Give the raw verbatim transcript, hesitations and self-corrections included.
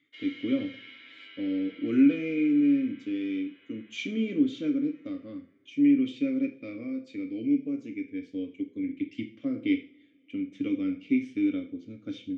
있고요. 어 원래는 이제 좀 취미로 시작을 했다가 취미로 시작을 했다가 제가 너무 빠지게 돼서 쪼끔 이렇게 딥하게 좀 들어간 케이스라고 생각하시면